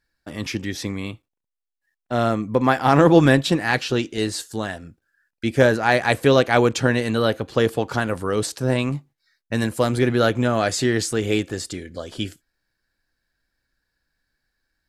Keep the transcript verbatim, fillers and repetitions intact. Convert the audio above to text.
introducing me. Um, but my honorable mention actually is Phlegm, because I, I feel like I would turn it into like a playful kind of roast thing. And then Phlegm's going to be like, no, I seriously hate this dude. Like he